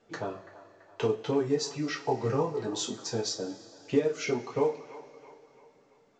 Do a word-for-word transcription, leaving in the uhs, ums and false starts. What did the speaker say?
to to jest już ogromnym sukcesem, pierwszym krokiem